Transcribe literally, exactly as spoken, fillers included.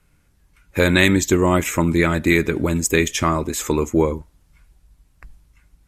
Her name is derived from the idea that Wednesday's child is full of woe.